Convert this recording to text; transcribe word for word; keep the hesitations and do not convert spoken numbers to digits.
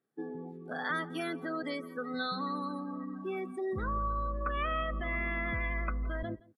but I can't do this alone. It's a long way back, but I'm